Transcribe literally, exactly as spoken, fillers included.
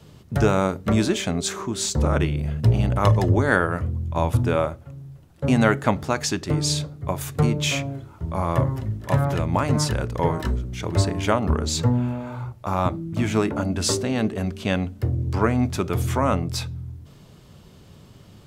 The musicians who study and are aware of the inner complexities of each uh, of the mindset, or shall we say genres, uh, usually understand and can bring to the front